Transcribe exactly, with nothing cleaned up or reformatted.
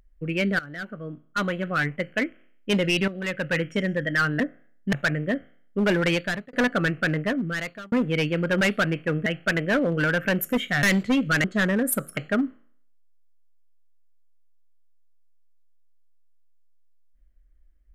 கூடிய நாளாகவும் அமைய வாழ்த்துக்கள். இந்த வீடியோ உங்களுக்கு பிடிச்சிருந்ததுனால என்ன பண்ணுங்க, உங்களுடைய கருத்துக்களை கமெண்ட் பண்ணுங்க. மறக்காம இறைய முதன்மை பண்ணிக்கோங்க, லைக் பண்ணுங்க, உங்களோட ஃப்ரெண்ட்ஸ்க்கு ஷேர். நன்றி. வணக்கம். சேனலை சப்ஸ்கிரைப்